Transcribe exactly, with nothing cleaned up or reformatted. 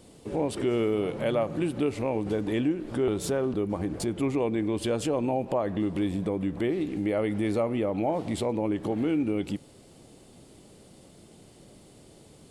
Je pense qu'elle a plus de chances d'être élue que celle de Marine. C'est toujours en négociation, non pas avec le président du pays, mais avec des amis à moi qui sont dans les communes qui